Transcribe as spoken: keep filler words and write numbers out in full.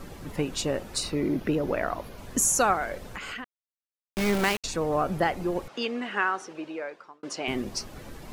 feature to be aware of. So, how do you make sure that your in-house video content